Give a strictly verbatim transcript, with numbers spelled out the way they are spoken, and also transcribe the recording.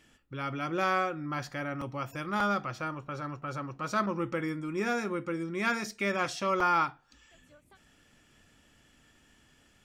Bla, bla, bla, máscara no puedo hacer nada, pasamos, pasamos, pasamos, pasamos, voy perdiendo unidades, voy perdiendo unidades, queda sola...